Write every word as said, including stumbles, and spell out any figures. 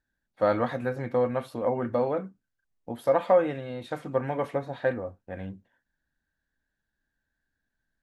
فالواحد لازم يطور نفسه أول بأول. وبصراحة يعني شاف البرمجة فلوسها حلوة يعني.